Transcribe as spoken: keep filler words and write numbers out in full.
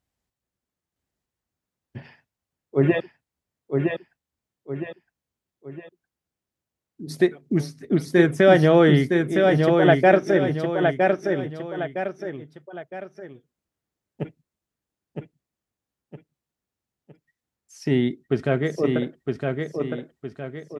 Oye, oye, oye, oye. Usted, usted, usted se us- bañó y usted se eche bañó para la y se cárcel, eche para bañó la y se cárcel, eche para bañó la y cárcel. eche para la cárcel. Sí, pues claro que otra, Sí, pues claro que otra, sí, pues claro que